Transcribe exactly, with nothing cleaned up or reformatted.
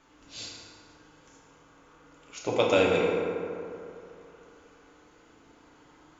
что по таймеру